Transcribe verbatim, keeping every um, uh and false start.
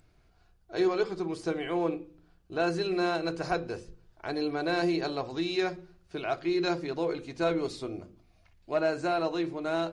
أيها الأخوة المستمعون، لا زلنا نتحدث عن المناهي اللفظية في العقيدة في ضوء الكتاب والسنة، ولا زال ضيفنا